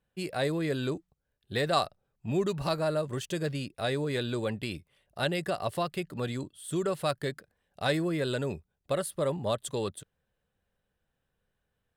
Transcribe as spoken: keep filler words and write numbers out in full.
ఐఓఎల్లు లేదా మూడు భాగాల పృష్ఠగది ఐఓఎల్లు వంటి అనేక అఫాకిక్ మరియు సూడోఫాకిక్ ఐఓఎల్లను పరస్పరం మార్చుకోవచ్చు.